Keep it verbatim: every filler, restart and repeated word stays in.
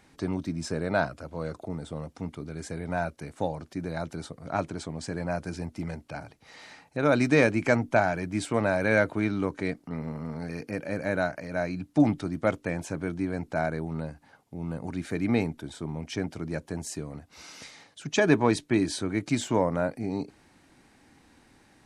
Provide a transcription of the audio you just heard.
tenuti di serenata, poi alcune sono appunto delle serenate forti, delle altre, so, altre sono serenate sentimentali. E allora l'idea di cantare e di suonare era quello che mh, era, era il punto di partenza per diventare un, un, un riferimento, insomma un centro di attenzione. Succede poi spesso che chi suona... Eh,